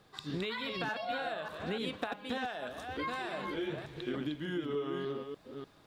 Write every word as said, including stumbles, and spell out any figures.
N'ayez pas peur, n'ayez pas peur. Et au début, euh,